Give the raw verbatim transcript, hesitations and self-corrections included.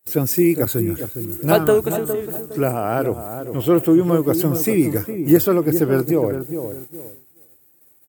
Educación cívica, señor. Nada. Falta educación cívica. Claro. Nosotros tuvimos educación cívica y eso es lo que se perdió ahora.